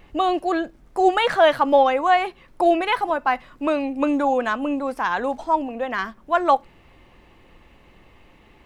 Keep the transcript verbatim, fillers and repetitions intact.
มึงกูกูไม่เคยขโมยเว้ยกูไม่ได้ขโมยไปมึงมึงดูนะมึงดูสารรูปห้องมึงด้วยนะว่ารก